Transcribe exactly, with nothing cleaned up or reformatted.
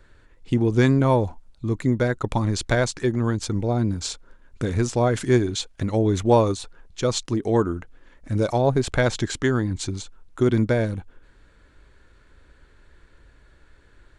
He will then know, looking back upon his past ignorance and blindness, that his life is, and always was, justly ordered, and that all his past experiences, good and bad,